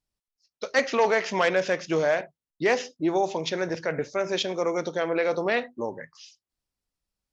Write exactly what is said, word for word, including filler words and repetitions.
तो x log x minus x जो है, यस ये वो फंक्शन है जिसका डिफरेंशिएशन करोगे तो क्या मिलेगा तुम्हें, log x।